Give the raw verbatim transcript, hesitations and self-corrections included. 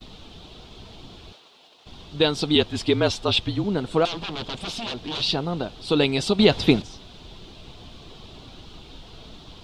Den sovjetiske mästarspionen får aldrig något officiellt erkännande så länge Sovjet finns.